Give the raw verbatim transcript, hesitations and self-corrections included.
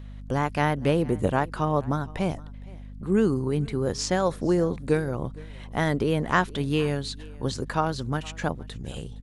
black-eyed baby that I called my pet grew into a self-willed girl, and in after years was the cause of much trouble to me.